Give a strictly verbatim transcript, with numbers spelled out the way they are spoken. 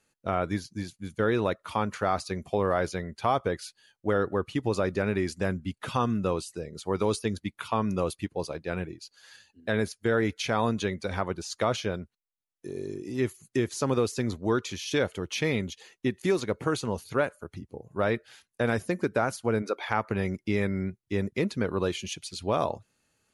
uh, these, these these very like contrasting, polarizing topics where where people's identities then become those things, or those things become those people's identities. And it's very challenging to have a discussion. If if some of those things were to shift or change, it feels like a personal threat for people, right? And I think that that's what ends up happening in in intimate relationships as well.